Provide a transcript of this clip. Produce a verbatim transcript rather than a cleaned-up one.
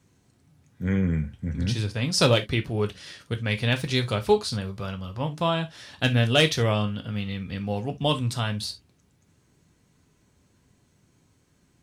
Mm, mm-hmm. which is a thing. So like people would, would make an effigy of Guy Fawkes and they would burn him on a bonfire. And then later on, I mean, in, in more modern times,